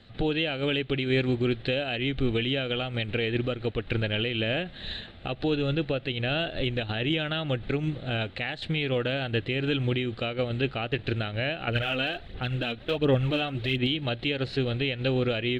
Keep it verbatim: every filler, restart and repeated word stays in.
அப்போதே அகவிலைப்படி உயர்வு குறித்த அறிவிப்பு வெளியாகலாம் என்று எதிர்பார்க்கப்பட்டிருந்த நிலையில் அப்போது வந்து பார்த்திங்கன்னா இந்த ஹரியானா மற்றும் காஷ்மீரோட அந்த தேர்தல் முடிவுக்காக வந்து காத்துட்ருந்தாங்க. அதனால் அந்த அக்டோபர் ஒன்பதாம் தேதி மத்திய அரசு வந்து எந்த ஒரு அறிவிப்பு